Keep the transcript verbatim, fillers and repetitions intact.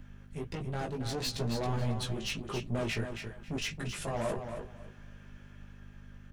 It did not exist in lines which he could measure, which he could follow.